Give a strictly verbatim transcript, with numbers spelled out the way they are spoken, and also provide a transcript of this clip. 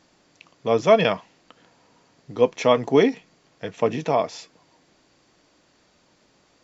Lasagna Gobchang Gui and Fajitas